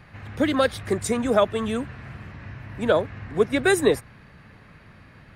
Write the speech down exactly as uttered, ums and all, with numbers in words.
pretty much continue helping you, you know, with your business.